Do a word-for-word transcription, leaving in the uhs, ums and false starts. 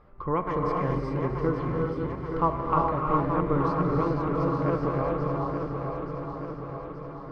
Corruption scandals in Turkey. Top A K P members and relatives of Erdogan.